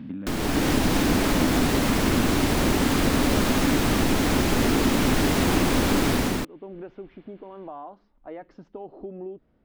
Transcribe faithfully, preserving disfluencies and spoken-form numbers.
O tom, kde jsou všichni kolem vás a jak se z toho chumlu